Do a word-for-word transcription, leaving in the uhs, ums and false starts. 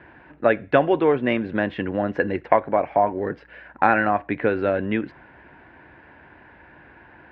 Like, Dumbledore's name is mentioned once, and they talk about Hogwarts on and off because uh, Newt